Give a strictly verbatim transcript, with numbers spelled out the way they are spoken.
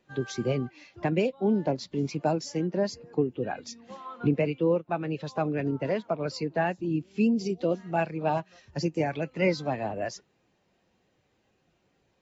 d'Occident, també un dels principals centres culturals. L'Imperi Turc va manifestar un gran interès per la ciutat i fins i tot va arribar a sitiar-la tres vegades.